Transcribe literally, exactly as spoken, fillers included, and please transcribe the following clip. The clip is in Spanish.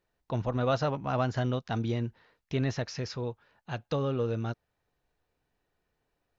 Conforme vas av- avanzando, también tienes acceso a todo lo demás